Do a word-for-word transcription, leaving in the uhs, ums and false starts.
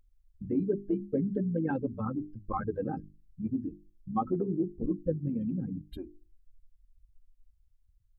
தெய்வத்தை பெண் தன்மையாக பாவித்து பாடுதலால் இது மகளூவு பொருட்தன்மை அணி ஆயிற்று.